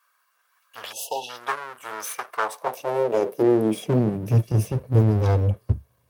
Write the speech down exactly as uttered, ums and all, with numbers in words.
Il s'agit donc d'une séquence continue de diminution du déficit nominal.